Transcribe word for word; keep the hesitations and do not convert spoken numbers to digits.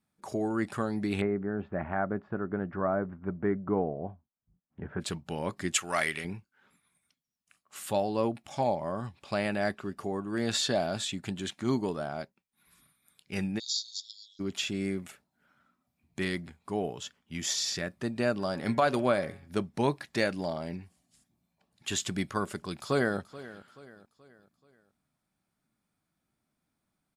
core recurring behaviors, the habits that are going to drive the big goal. If it's a book, it's writing. Follow P A R, plan, act, record, reassess. You can just Google that. And this is to achieve big goals. You set the deadline. And by the way, the book deadline, just to be perfectly clear, clear, clear, clear, clear.